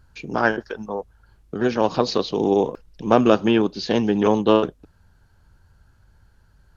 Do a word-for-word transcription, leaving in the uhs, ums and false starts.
نعرف انه رجعوا خصصوا مبلغ مية وتسعين مليون دولار